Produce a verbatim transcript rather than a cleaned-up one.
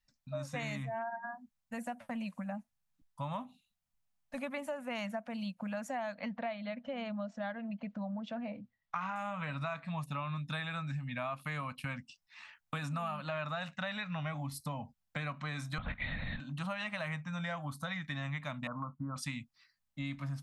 No de sé, esa, de esa película? ¿cómo? ¿Tú qué piensas de esa película? O sea, el tráiler que mostraron y que tuvo mucho hate. Ah, verdad que mostraron un tráiler donde se miraba feo, Chuerky. Pues no, Sí. la verdad el tráiler no me gustó, pero pues yo sé que yo sabía que a la gente no le iba a gustar y tenían que cambiarlo sí o sí. Y pues